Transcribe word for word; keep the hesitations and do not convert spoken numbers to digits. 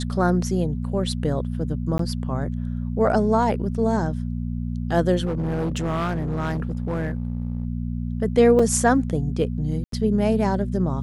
clumsy and coarse-built for the most part, were alight with love. Others were merely drawn and lined with work. But there was something, Dick knew, to be made out of them all.